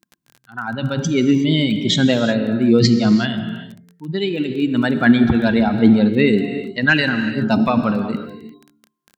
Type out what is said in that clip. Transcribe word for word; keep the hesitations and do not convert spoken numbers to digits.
ஆனால் அதை பற்றி எதுவுமே கிருஷ்ணதேவராயர் வந்து யோசிக்காமல் குதிரைகளுக்கு இந்த மாதிரி பண்ணிக்கிட்டு இருக்காரு அப்படிங்கிறது தெனாலிராமனுக்கு தப்பாக படுது.